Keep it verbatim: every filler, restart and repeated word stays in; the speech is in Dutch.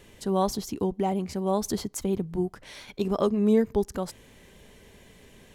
Zoals dus die opleiding, zoals dus het tweede boek. Ik wil ook meer podcasts